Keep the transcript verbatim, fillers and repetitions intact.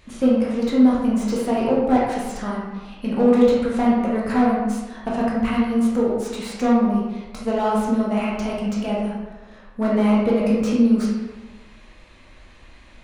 think of little nothings to say all breakfast time in order to prevent the recurrence of her companion's thoughts too strongly to the last meal they had taken together, when there had been a continual